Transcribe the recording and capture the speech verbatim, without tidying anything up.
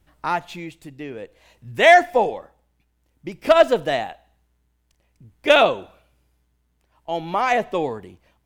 I choose to do it. Therefore, because of that, go on my authority,